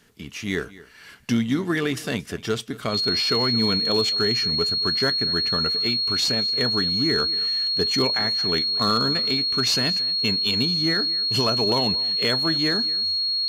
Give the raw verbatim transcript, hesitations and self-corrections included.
each year. Do you really think that just because they're showing you an illustration with a projected return of eight percent every year, that you'll actually earn eight percent in any year, let alone every year?